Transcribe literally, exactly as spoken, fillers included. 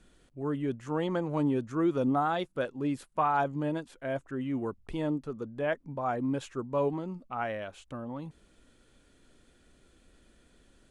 Were you dreaming when you drew the knife at least five minutes after you were pinned to the deck by Mister Bowman? I asked sternly.